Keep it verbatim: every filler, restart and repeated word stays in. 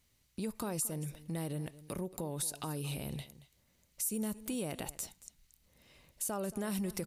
jokaisen näiden rukousaiheen sinä tiedät. Sä olet nähnyt ja